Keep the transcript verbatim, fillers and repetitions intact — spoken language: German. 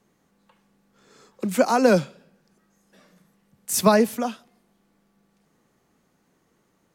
Und für alle Zweifler,